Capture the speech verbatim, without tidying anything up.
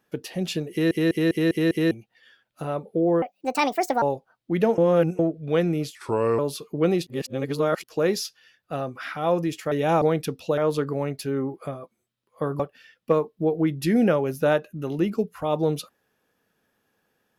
but tension is, is, is, is, is um, or the timing. First of all, we don't know when these trials, when these because they actually place, um, how these trials are going to play, trials are going to, uh, are. But what we do know is that the legal problems